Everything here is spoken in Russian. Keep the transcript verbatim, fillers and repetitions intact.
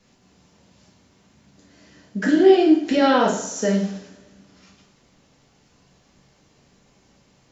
Green Piace